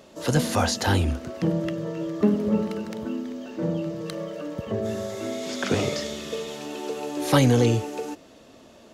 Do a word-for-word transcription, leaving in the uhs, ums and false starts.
for the first time. It's great. Finally,